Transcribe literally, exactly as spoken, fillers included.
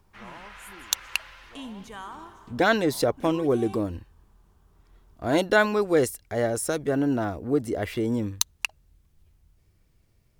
Ghana Siapon wɔ Legon. Ɔyɛdam West Ayasabia no na wodi ahwenyim.